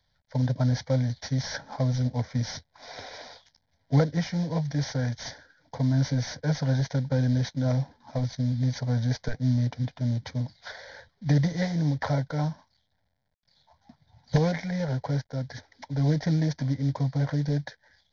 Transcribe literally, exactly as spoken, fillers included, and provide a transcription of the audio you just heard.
from the municipality's housing office. When issuing of these sites commences as registered by the National Housing Needs Register in May twenty twenty-two, the D A in Muxaka boldly requests that the waiting list be incorporated